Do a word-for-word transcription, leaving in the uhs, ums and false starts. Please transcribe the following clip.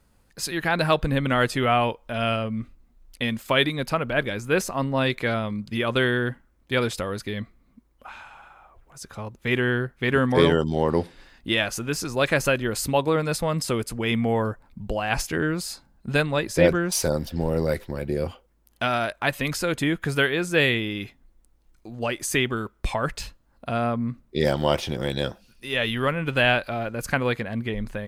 So you're kind of helping him and R two out um, and fighting a ton of bad guys. This, unlike um, the other the other Star Wars game, what's it called? Vader, Vader Immortal. Vader Immortal. Yeah. So this is, like I said, you're a smuggler in this one, so it's way more blasters than lightsabers. That sounds more like my deal. Uh, I think so too, because there is a lightsaber part. Um, yeah, I'm watching it right now. Yeah, you run into that. Uh, that's kind of like an endgame thing.